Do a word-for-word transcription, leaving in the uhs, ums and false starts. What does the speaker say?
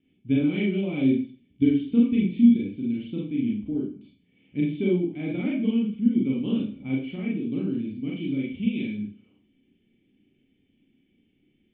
then I realized there's something to this and there's something important. And so as I've gone through the month, I've tried to learn as much as I can